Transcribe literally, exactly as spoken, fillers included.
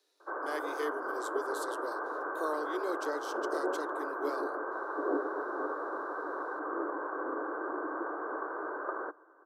Maggie Haberman is with us as well. Carl, you know Judge uh, Chutkan well.